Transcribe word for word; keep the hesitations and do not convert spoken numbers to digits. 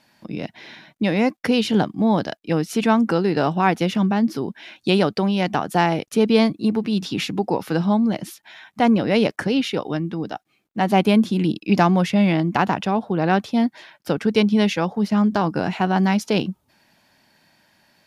纽约，纽约可以是冷漠的，有西装革履的华尔街上班族，也有冬夜倒在街边衣不蔽体食不果腹的 homeless， 但纽约也可以是有温度的。那在电梯里遇到陌生人，打打招呼聊聊天，走出电梯的时候互相道个 have a nice day。